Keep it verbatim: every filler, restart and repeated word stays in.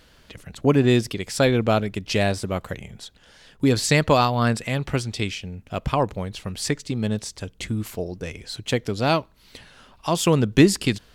difference. What it is, get excited about it, get jazzed about credit unions. We have sample outlines and presentation uh, PowerPoints from sixty minutes to two full days. So check those out. Also in the BizKids